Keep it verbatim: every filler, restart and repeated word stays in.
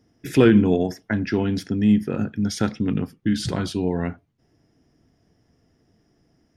They flow north and joins the Neva in the settlement of Ust-Izhora.